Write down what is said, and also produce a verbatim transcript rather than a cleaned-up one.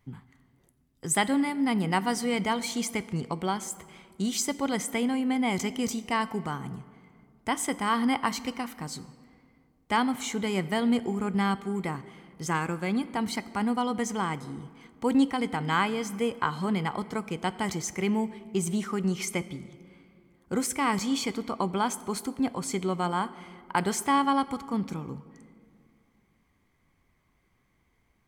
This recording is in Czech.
Za Donem na ně navazuje další stepní oblast, jíž se podle stejnojmenné řeky říká Kubáň. Ta se táhne až ke Kavkazu. Tam všude je velmi úrodná půda, zároveň tam však panovalo bezvládí. Podnikali tam nájezdy a hony na otroky Tataři z Krymu i z východních stepí. Ruská říše tuto oblast postupně osidlovala a dostávala pod kontrolu.